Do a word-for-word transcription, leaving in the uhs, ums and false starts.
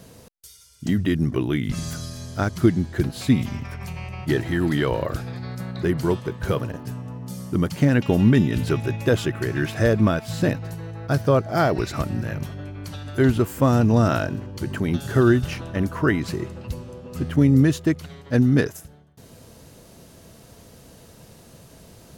You didn't believe. I couldn't conceive. Yet here we are. They broke the covenant. The mechanical minions of the desecrators had my scent. I thought I was hunting them. There's a fine line between courage and crazy, between mystic and myth.